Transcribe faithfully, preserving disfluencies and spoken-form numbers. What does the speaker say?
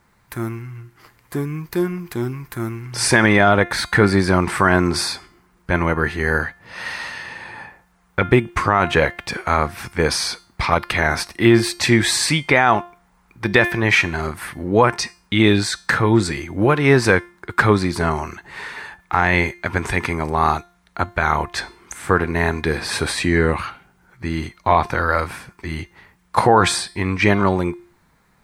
Dun, dun, dun, dun, dun. Semiotics, Cozy Zone friends, Ben Weber here. A big project of this podcast is to seek out the definition of what is cozy. What is a, a cozy zone? I have been thinking a lot about Ferdinand de Saussure, the author of the course in general